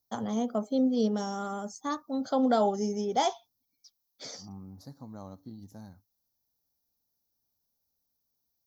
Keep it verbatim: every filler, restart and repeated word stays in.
Dạo này hay có phim gì mà xác không đầu gì gì đấy? Ừm, xác không đầu là phim gì ta?